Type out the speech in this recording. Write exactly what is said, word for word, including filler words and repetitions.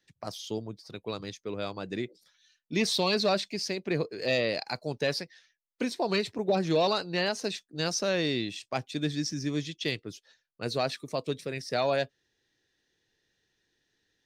passou muito tranquilamente pelo Real Madrid. Lições, eu acho que sempre é, acontecem, principalmente para o Guardiola nessas, nessas partidas decisivas de Champions. Mas eu acho que o fator diferencial é